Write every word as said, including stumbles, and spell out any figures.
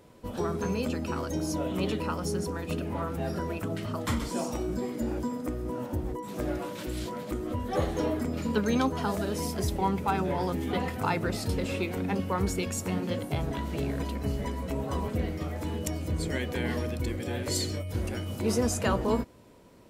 Form a major calyx. Major calyces merge to form the renal pelvis. The renal pelvis is formed by a wall of thick fibrous tissue and forms the expanded end of the ureter. It's right there where the divot is. Okay. Using a scalpel,